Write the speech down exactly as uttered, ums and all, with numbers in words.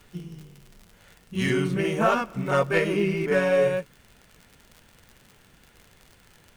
Use me up now, baby.